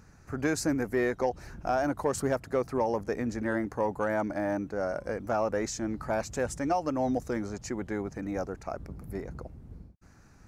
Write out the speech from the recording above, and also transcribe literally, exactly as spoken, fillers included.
producing the vehicle, uh, and of course we have to go through all of the engineering program and uh, validation, crash testing, all the normal things that you would do with any other type of vehicle.